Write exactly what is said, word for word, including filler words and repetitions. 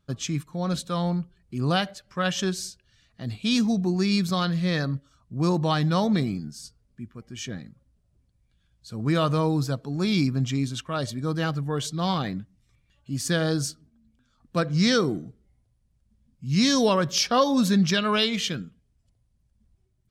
the chief cornerstone, elect, precious, and he who believes on him will by no means be put to shame. So we are those that believe in Jesus Christ. If you go down to verse nine, he says, but you, you are a chosen generation,